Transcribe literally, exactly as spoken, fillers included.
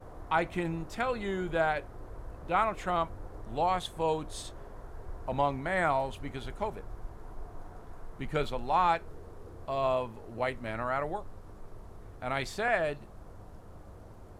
I can tell you that Donald Trump lost votes among males because of COVID. Because a lot of white men are out of work. And I said,